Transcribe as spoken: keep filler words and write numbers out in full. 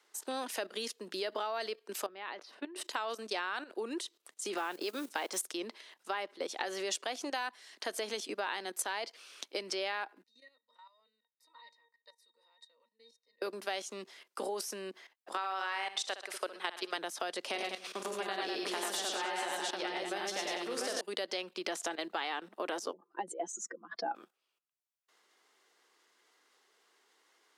verbrieften Bierbrauer lebten vor mehr als fünftausend Jahren und sie waren eben weitestgehend weiblich. Also wir sprechen da tatsächlich über eine Zeit, in der Bierbrauen zum Alltag dazugehörte und nicht in irgendwelchen großen Brauereien stattgefunden hat, wie man das heute kennt. Und wo man dann eben klassischerweise an die Mönche, an die Klosterbrüder denkt, die das dann in Bayern oder so als erstes gemacht haben.